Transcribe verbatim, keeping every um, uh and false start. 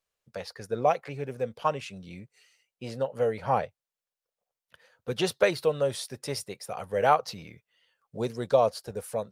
best, because the likelihood of them punishing you is not very high. But just based on those statistics that I've read out to you with regards to the front